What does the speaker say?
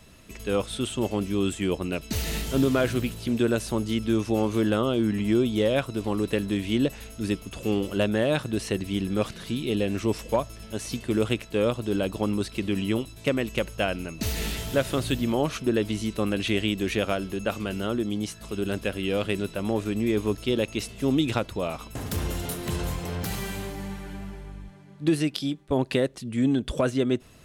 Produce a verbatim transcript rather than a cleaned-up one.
Les électeurs se sont rendus aux urnes. Un hommage aux victimes de l'incendie de Vaux-en-Velin a eu lieu hier devant l'hôtel de ville. Nous écouterons la maire de cette ville meurtrie, Hélène Geoffroy, ainsi que le recteur de la Grande Mosquée de Lyon, Kamel Kaptan. La fin ce dimanche de la visite en Algérie de Gérald Darmanin, le ministre de l'Intérieur est notamment venu évoquer la question migratoire. Deux équipes en quête d'une troisième étape.